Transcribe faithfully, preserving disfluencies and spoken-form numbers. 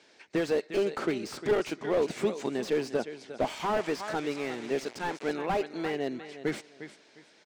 There's an increase, spiritual growth, fruitfulness. There's the, the harvest coming in. There's a time for enlightenment and ref